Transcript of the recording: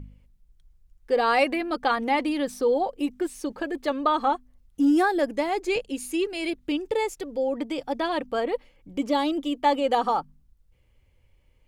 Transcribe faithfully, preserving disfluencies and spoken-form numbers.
कराए दे मकानै दी रसोऽ इक सुखद चंभा हा, इ'यां लगदा ऐ जे इस्सी मेरे पिंटरैस्ट बोर्ड दे अधार पर डिजाइन कीता गेदा हा!